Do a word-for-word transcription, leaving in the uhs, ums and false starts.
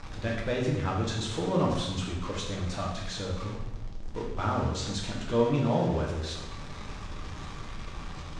Deck bathing habit has fallen off since we crossed the Antarctic Circle, but Bowers has kept going in all weathers.